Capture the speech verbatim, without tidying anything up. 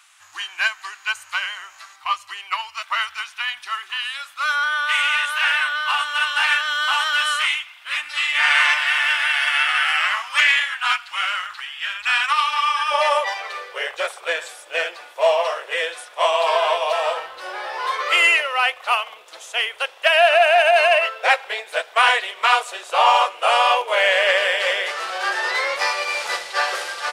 We never despair, cause we know that where there's danger, he is there. He is there, on the land, on the sea, in the air. We're not worrying at all. We're just listening for his call. Here I come to save the day. That means that Mighty Mouse is on the way.